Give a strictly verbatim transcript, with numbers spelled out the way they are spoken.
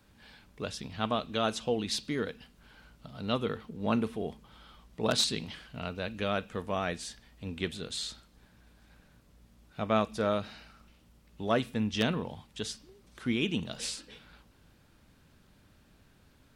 blessing. How about God's Holy Spirit? Uh, another wonderful blessing uh, that God provides and gives us. How about uh, life in general, just creating us?